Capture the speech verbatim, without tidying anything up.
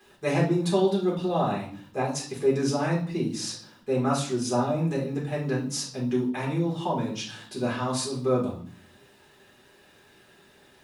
They had been told in reply that if they desired peace, they must resign their independence and do annual homage to the House of Bourbon.